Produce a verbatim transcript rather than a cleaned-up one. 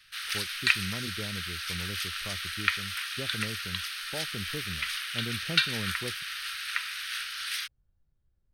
court seeking money damages for malicious prosecution, defamation, false imprisonment, and intentional infliction.